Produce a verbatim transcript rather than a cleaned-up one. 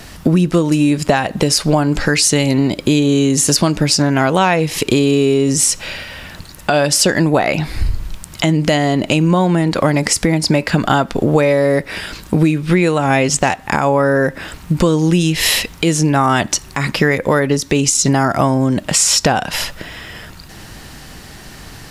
we believe that this one person is, this one person in our life is a certain way. And then a moment or an experience may come up where we realize that our belief is not accurate, or it is based in our own stuff.